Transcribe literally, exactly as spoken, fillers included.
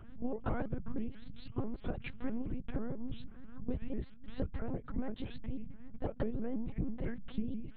Nor are the priests on such friendly terms with his satanic majesty that they lend him their keys.